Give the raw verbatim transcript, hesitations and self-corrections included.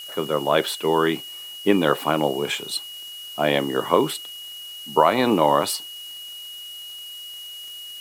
of their life story in their final wishes. I am your host, Brian Norris.